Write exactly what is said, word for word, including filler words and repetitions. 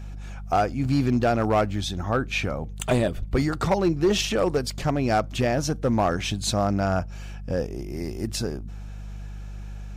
Uh, you've even done a Rogers and Hart show. I have. But you're calling this show that's coming up Jazz at the Marsh. It's on, uh, uh, it's a...